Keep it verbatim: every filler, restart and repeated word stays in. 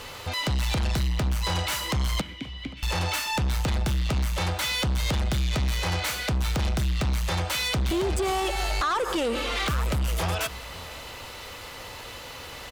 D J R K